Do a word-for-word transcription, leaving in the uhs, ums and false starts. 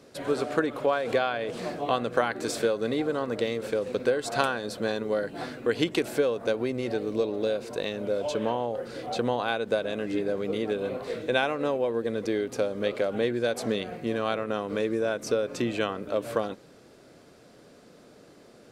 Was a pretty quiet guy on the practice field and even on the game field, but there's times, man, where where he could feel it that we needed a little lift, and uh, Jamal Jamal added that energy that we needed, and and I don't know what we're gonna do to make up. Maybe that's me, you know, I don't know. Maybe that's uh, Tijon up front.